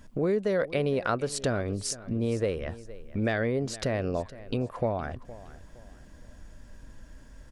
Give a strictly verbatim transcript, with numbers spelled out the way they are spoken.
"Were there any other stones near there?" Marion Stanlock inquired.